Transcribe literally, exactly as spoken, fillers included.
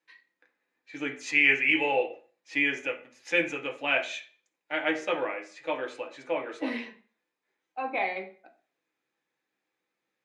She's like, she is evil. She is the sins of the flesh. I, I summarized. She called her a slut. She's calling her a slut. Okay.